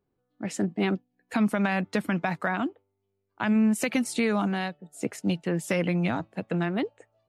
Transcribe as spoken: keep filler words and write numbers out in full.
or simply come from a different background. I'm second stew on a six meter sailing yacht at the moment.